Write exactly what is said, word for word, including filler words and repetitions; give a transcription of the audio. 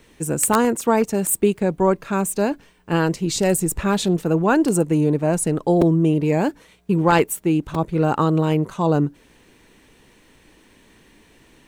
He's a science writer, speaker, broadcaster, and he shares his passion for the wonders of the universe in all media. He writes the popular online column